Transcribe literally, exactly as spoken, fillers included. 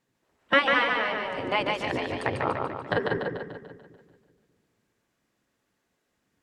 はいはいはい。ないですよね、ゆかりは。